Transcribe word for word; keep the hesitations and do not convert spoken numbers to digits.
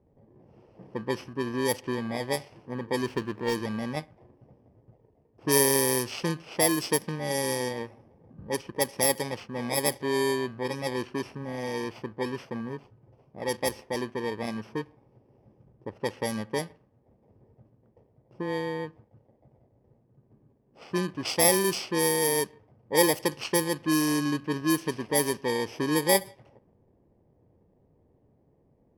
θα πας interview αυτή η ομάδα, είναι πολύ θετικό για μένα. Και συν τους άλλους έχουμε έτσι κάποια άτομα στην ομάδα που μπορεί να βοηθήσουν σε πολλούς τομείς, άρα υπάρχει καλύτερη οργάνωση και αυτό φαίνεται. Και συν τους άλλους, ε, όλα αυτά πιστεύω ότι λειτουργεί θετικά για το σύλλογο.